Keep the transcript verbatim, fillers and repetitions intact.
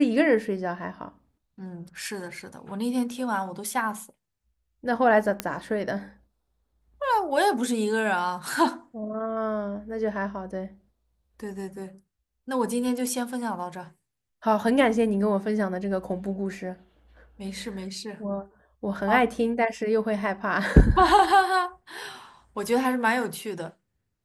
一个人睡觉还好。嗯，是的，是的，我那天听完我都吓死了。那后来咋咋睡的？那我也不是一个人啊。哦，那就还好，对。对对对，那我今天就先分享到这儿。好，很感谢你跟我分享的这个恐怖故事，没事没事。我我很爱好，听，但是又会害怕。哈哈哈哈，我觉得还是蛮有趣的。